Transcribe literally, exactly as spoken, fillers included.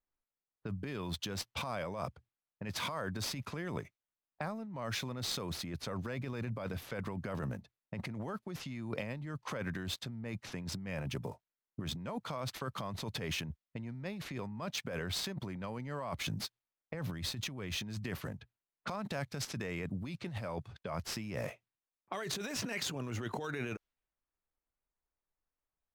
The bills just pile up, and it's hard to see clearly. Allen Marshall and Associates are regulated by the federal government and can work with you and your creditors to make things manageable. There is no cost for a consultation, and you may feel much better simply knowing your options. Every situation is different. Contact us today at we can help dot c a. All right, so this next one was recorded at